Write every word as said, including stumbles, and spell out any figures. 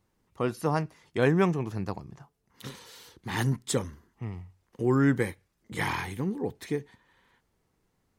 벌써 한 열 명 정도 된다고 합니다. 만점, 음. 올백, 야 이런 걸 어떻게